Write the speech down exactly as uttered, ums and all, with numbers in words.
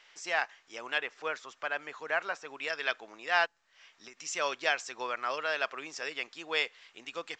y aunar esfuerzos para mejorar la seguridad de la comunidad. Leticia Ollarse, gobernadora de la provincia de Yanquihue, indicó que